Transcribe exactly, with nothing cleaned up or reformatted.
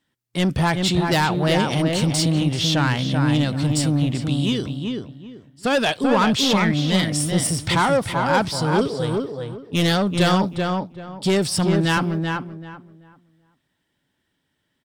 impact, impact you that you way that and way continue and to shine, shine and, you know, continue, you know, continue to be you. Be you. So I thought, ooh, I'm sharing this. This is powerful. Absolutely. Absolutely. You know, don't, don't, don't give someone that, that